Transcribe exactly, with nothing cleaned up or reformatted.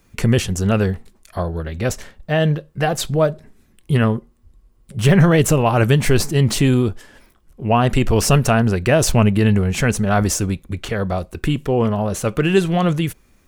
commissions, another R word, I guess. And that's what, you know, generates a lot of interest into why people sometimes, I guess, want to get into insurance. I mean, obviously we, we care about the people and all that stuff, but it is one of the